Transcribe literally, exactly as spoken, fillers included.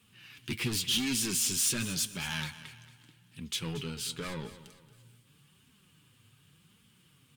because Jesus has sent us back and told us, go.